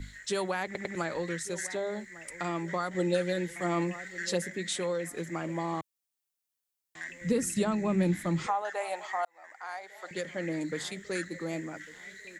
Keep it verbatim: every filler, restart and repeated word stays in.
Jill Wagner, my older sister. Um, Barbara Niven from Chesapeake Shores is my mom. This young woman from Holiday in Harlem, I forget her name, but she played the grandmother.